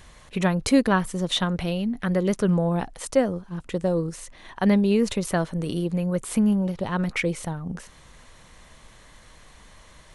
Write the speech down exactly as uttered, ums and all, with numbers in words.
She drank two glasses of champagne and a little more still after those, and amused herself in the evening with singing little amatory songs.